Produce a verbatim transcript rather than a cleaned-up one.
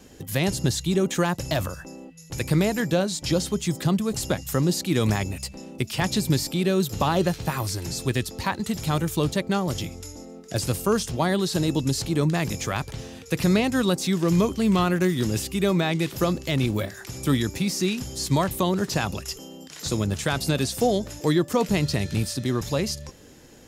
advanced mosquito trap ever. The Commander does just what you've come to expect from Mosquito Magnet. It catches mosquitoes by the thousands with its patented counterflow technology. As the first wireless-enabled mosquito magnet trap, the Commander lets you remotely monitor your mosquito magnet from anywhere through your P C, smartphone, or tablet. So when the trap's net is full or your propane tank needs to be replaced,